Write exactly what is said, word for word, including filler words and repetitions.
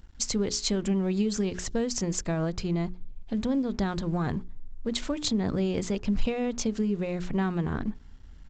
to which children were usually exposed in scarlatina have dwindled down to one, which fortunately is a comparatively rare phenomenon.